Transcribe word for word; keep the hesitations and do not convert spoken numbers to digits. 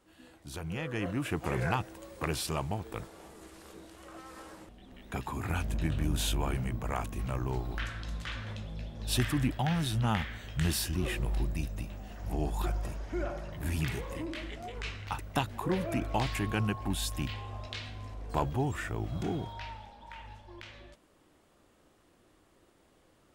За njega je bil še premlad, preslaboten. Kako rad bi bil s svojimi brati na lovu. Se tudi on zna neslišno hoditi, vohati, videti. A ta kruti oče ga ne pusti. Pa bo šel, bo.